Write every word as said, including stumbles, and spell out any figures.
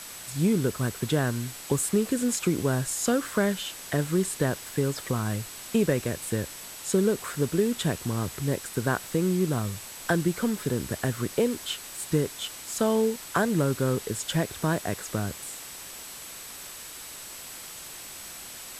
You look like the gem, or sneakers and streetwear so fresh, every step feels fly. eBay gets it. So look for the blue check mark next to that thing you love, and be confident that every inch, stitch, sole, and logo is checked by experts.